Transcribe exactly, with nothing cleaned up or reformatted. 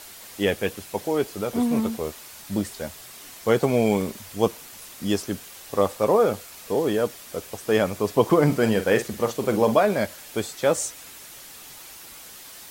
и опять успокоиться, да, то есть, угу. ну, такое быстрое. Поэтому вот если про второе, то я так постоянно то спокоен, то нет. А если про что-то глобальное, то сейчас